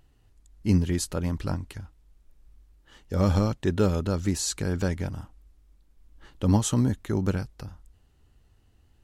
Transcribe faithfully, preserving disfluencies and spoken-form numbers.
inristad i en planka. Jag har hört de döda viska i väggarna. De har så mycket att berätta.